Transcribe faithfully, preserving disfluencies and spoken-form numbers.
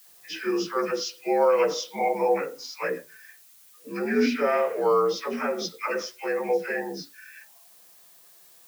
to sort of explore like small moments, like minutiae or sometimes unexplainable things.